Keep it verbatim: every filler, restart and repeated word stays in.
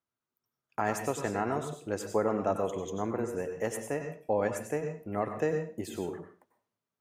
A estos enanos les fueron dados los nombres de Este, Oeste, Norte y Sur.